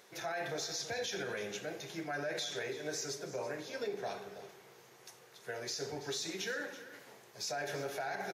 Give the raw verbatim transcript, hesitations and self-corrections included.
tied to a suspension arrangement to keep my legs straight and assist the bone in healing properly. It's a fairly simple procedure, aside from the fact that